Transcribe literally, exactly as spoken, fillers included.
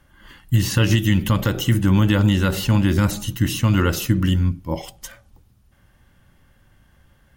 Il s'agit d'une tentative de modernisation des institutions de la Sublime Porte.